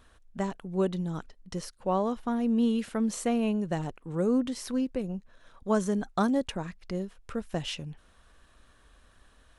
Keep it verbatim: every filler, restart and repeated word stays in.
That would not disqualify me from saying that road sweeping was an unattractive profession.